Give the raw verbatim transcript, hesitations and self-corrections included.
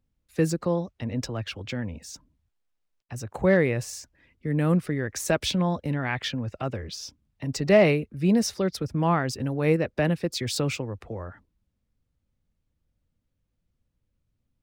physical and intellectual journeys. As Aquarius, you're known for your exceptional interaction with others. And today, Venus flirts with Mars in a way that benefits your social rapport.